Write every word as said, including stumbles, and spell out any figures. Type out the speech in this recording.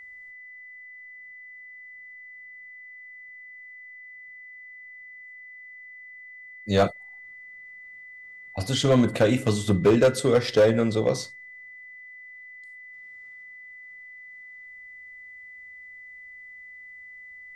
Ja. Hast du schon mal mit K I versucht, so Bilder zu erstellen und sowas?